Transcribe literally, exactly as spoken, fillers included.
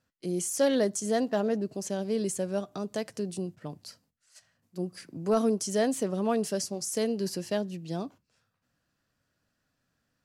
Et seule la tisane permet de conserver les saveurs intactes d'une plante. Donc, boire une tisane, c'est vraiment une façon saine de se faire du bien.